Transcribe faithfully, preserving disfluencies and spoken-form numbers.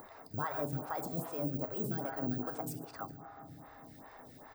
Wahlhelfer falsch registrieren und der Briefwahl, da könne man grundsätzlich nicht trauen.